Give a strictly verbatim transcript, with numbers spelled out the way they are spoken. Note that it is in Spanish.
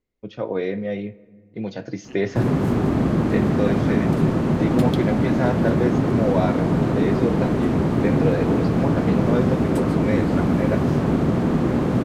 mucha bohemia y, y mucha tristeza. Entonces, sí, como que uno empieza tal vez como a reconocer eso también dentro de uno, es como también uno es lo que consume de una manera.